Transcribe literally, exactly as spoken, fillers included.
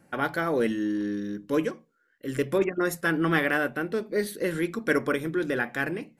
la vaca o el pollo. El de pollo no es tan, no me agrada tanto, es, es rico, pero por ejemplo el de la carne,